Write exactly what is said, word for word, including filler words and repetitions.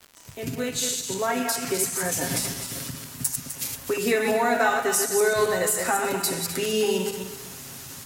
in which light is present. We hear more about this world that has come into being